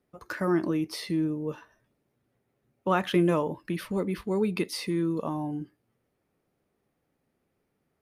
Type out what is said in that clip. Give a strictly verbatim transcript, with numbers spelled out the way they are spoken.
currently to well, actually, no, before before we get to, um